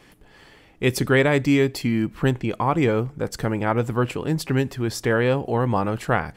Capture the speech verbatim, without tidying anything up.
It's a great idea to print the audio that's coming out of the virtual instrument to a stereo or a mono track.